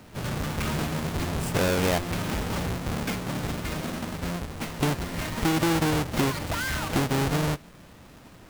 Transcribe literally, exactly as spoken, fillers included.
So yeah.